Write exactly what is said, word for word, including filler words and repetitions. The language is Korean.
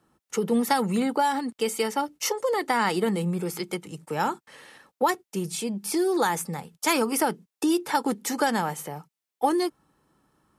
조동사 will과 함께 쓰여서 충분하다 이런 의미로 쓸 때도 있고요. What did you do last night? 자, 여기서 did 하고 do가 나왔어요. 어느